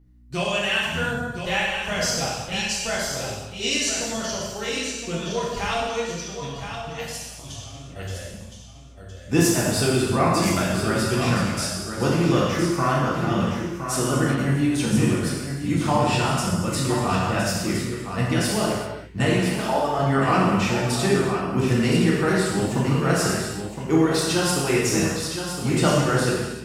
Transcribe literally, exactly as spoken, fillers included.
Going after Dak Prescott beats Prescott is commercial free with more Cowboys with more Cowboys. This episode is brought to you by Progressive Insurance. Whether you love true crime or comedy, celebrity interviews or news, you call the shots on what's in your podcast here. And guess what? Now you can call them on your auto insurance too with the Name Your Price tool from Progressive. It works just the way it sounds. You tell Progressive,